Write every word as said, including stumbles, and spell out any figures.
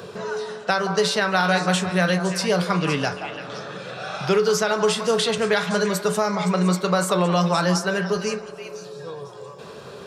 তার উদ্দেশ্যে আমরা আরো একবার শুকরিয়া আদায় করছি আলহামদুলিল্লাহ। দরুদ ও সালাম বর্ষিত হোক শেষ নবী আহমদ মুস্তাফা মুহাম্মদ মুস্তাফা সাল্লাল্লাহু আলাইহি ওয়াসাল্লামের প্রতি।